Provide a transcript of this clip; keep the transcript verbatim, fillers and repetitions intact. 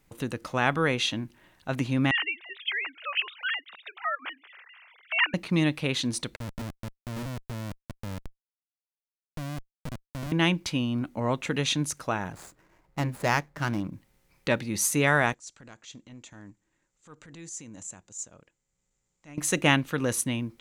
through the collaboration of the Humanities History and Social Sciences Department and the Communications Department. twenty nineteen Oral Traditions class and Zach Cunning, W C R X production intern, for producing this episode. Thanks again for listening